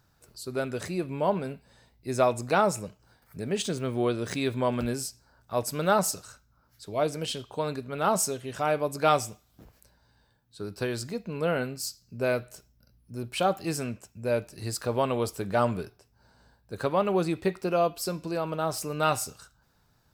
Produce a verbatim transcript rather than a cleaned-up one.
So then the Chiyuv Mammon is als Gazlan. The Mishnah is mevor the Chiyuv Mammon is als Menasach. So why is the Mishnah calling it Menasach? Yichayev als Gazlan. So the Teres Gittin learns that the pshat isn't that his kavanah was to gambit. The kavanah was you picked it up simply on Menasach l'Nasach.